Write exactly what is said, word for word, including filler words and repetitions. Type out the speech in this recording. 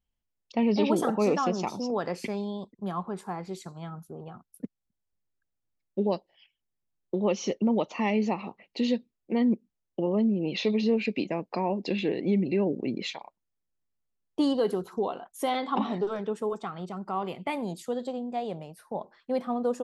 但是就是我会有些想象。我想知道你听我的声音描绘出来是什么样子的样子。我我先那我猜一下哈，就是那你我问你，你是不是就是比较高，就是一米六五以上？第一个就错了，虽然他们很多人都说我长了一张高脸，但你说的这个应该也没错，因为他们都说